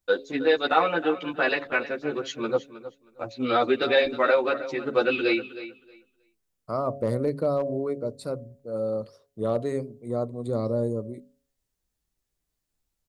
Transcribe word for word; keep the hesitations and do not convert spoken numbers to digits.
तो चीजें बताओ ना जो तुम पहले करते थे कुछ, मतलब अभी तो क्या है कि बड़े होगा तो चीजें बदल गई। हाँ, पहले का वो एक अच्छा अ, यादें याद मुझे आ रहा है अभी।